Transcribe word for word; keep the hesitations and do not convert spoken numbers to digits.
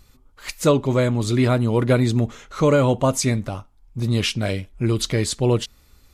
k celkovému zlyhaniu organizmu chorého pacienta dnešnej ľudskej spoločnosti.